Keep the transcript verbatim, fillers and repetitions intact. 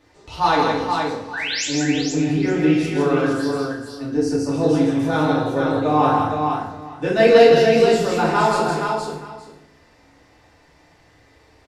pious. And we hear these words, and this is the holy and infallible word of God. Then they led Jesus from the house of